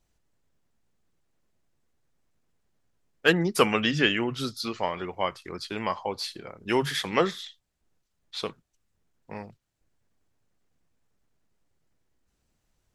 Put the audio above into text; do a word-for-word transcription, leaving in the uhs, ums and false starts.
哎，你怎么理解优质脂肪这个话题？我其实蛮好奇的。优质什么是什？嗯